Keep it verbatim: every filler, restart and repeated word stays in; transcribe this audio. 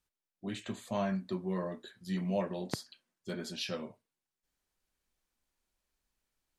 wish to find the work The Immortals that is a show.